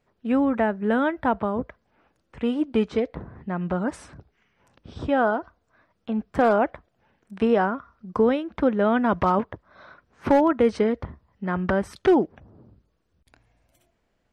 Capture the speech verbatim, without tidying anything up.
you would have learnt about three digit numbers. Here in third, we are going to learn about four digit numbers too.